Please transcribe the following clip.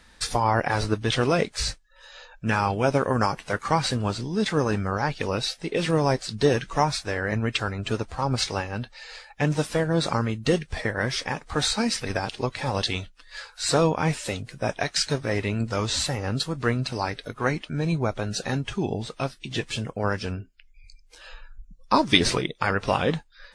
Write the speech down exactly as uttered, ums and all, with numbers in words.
as far as the Bitter Lakes. Now, whether or not their crossing was literally miraculous, the Israelites did cross there in returning to the Promised Land, and the Pharaoh's army did perish at precisely that locality. So I think that excavating those sands would bring to light a great many weapons and tools of Egyptian origin. "Obviously," I replied.